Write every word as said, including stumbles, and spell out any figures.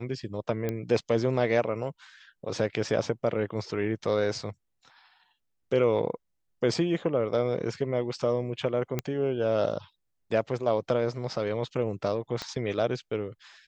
sino también después de una guerra, ¿no? O sea, que se hace para reconstruir y todo eso. Pero, pues sí, hijo, la verdad es que me ha gustado mucho hablar contigo. Ya, ya pues la otra vez nos habíamos preguntado cosas similares, pero